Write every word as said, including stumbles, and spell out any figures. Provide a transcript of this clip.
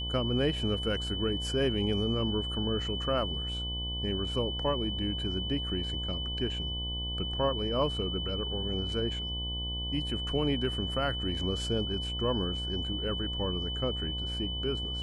Combination effects a great saving in the number of commercial travelers. They result partly due to the decrease in competition, but partly also to better organization. Each of twenty different factories must send its drummers into every part of the country to seek business.